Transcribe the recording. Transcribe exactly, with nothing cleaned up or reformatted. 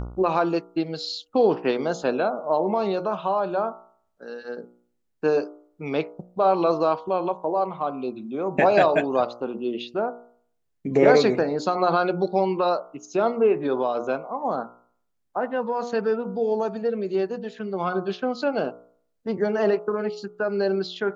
hallettiğimiz çoğu şey mesela Almanya'da hala e, işte mektuplarla, zarflarla falan hallediliyor. Bayağı uğraştırıcı işler. Doğrudur. Gerçekten insanlar hani bu konuda isyan da ediyor bazen ama acaba sebebi bu olabilir mi diye de düşündüm. Hani düşünsene bir gün elektronik sistemlerimiz çöktü.